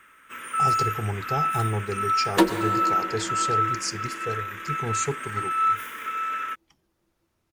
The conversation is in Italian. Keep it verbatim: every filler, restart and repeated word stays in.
Altre comunità hanno delle chat dedicate su servizi differenti con sottogruppi.